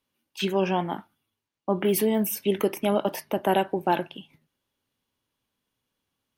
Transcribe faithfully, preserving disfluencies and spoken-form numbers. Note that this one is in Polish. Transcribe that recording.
Dziwożona, oblizując zwilgotniałe od tataraku wargi.